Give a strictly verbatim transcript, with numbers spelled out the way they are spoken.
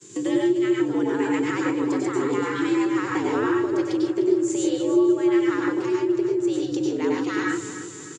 เรื่องนี้นะคะกังวลอะไรนะคะอยากจะจ่ายยาให้นะคะแต่ว่าควรจะกินวิตามินซีด้วยนะคะคนไข้วิตามินซีกินอยู่แล้วนะคะ